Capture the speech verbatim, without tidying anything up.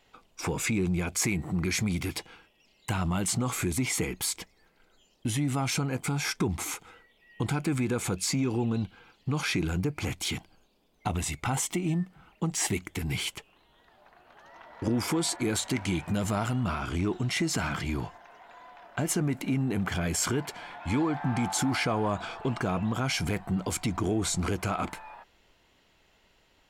vor vielen Jahrzehnten geschmiedet, damals noch für sich selbst. Sie war schon etwas stumpf und hatte weder Verzierungen noch schillernde Plättchen. Aber sie passte ihm und zwickte nicht. Rufus' erste Gegner waren Mario und Cesario. Als er mit ihnen im Kreis ritt, johlten die Zuschauer und gaben rasch Wetten auf die großen Ritter ab.